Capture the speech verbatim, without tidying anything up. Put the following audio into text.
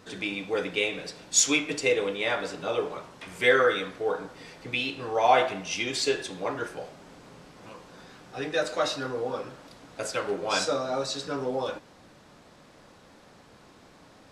to be where the game is. Sweet potato and yam is another one. Very important. It can be eaten raw, you can juice it, it's wonderful. I think that's question number one. That's number one. So that was just number one.